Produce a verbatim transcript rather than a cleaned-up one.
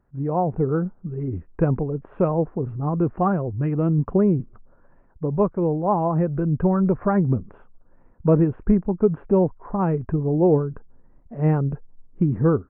The altar, the temple itself, was now defiled, made unclean. The book of the law had been torn to fragments, but his people could still cry to the Lord, and he heard.